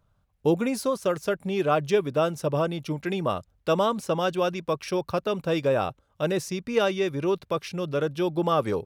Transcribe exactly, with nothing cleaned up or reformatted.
ઓગણીસસો સડસઠની રાજ્ય વિધાનસભાની ચૂંટણીમાં તમામ સમાજવાદી પક્ષો ખતમ થઈ ગયા અને સીપીઆઈએ વિરોધ પક્ષનો દરજ્જો ગુમાવ્યો.